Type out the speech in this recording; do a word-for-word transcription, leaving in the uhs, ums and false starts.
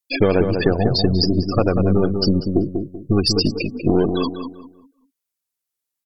Faire la différence et nécessitera la monoactivité, touristique ou autre.